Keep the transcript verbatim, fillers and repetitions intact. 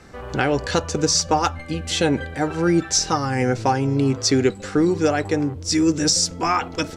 And I will cut to the spot each and every time if I need to, to prove that I can do this spot with